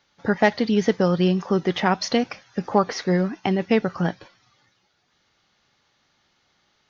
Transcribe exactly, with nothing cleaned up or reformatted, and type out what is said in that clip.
Perfected usability include the chopstick, the corkscrew, and the paperclip.